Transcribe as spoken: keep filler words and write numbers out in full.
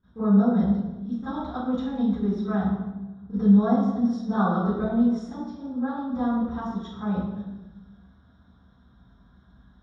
For a moment he thought of returning to his run, but the noise and the smell of the burning sent him running down the passage crying.